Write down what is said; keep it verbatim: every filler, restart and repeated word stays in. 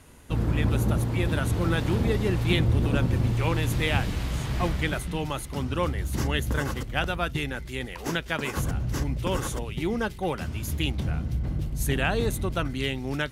puliendo estas piedras con la lluvia y el viento durante millones de años. Aunque las tomas con drones muestran que cada ballena tiene una cabeza, un torso y una cola distinta. ¿Será esto también una